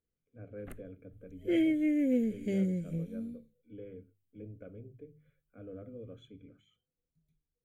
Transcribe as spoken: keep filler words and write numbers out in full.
La red de alcantarillados se irá desarrollando le- lentamente a lo largo de los siglos.